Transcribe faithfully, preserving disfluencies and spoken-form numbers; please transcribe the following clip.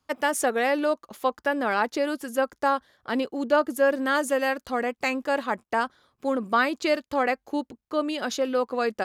आतां सगळे लोक फकत नळाचेरूच जगता आनी उदक जर ना जाल्यार थोडे टँकर हाडटा पूण बांयचेर थोडे खूब कमी अशे लोक वयतात